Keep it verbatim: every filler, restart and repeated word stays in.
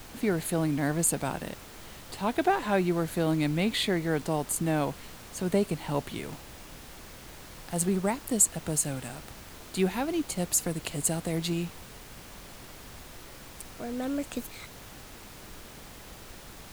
if you were feeling nervous about it. Talk about how you were feeling and make sure your adults know so they can help you. As we wrap this episode up, do you have any tips for the kids out there, G? Remember, kids,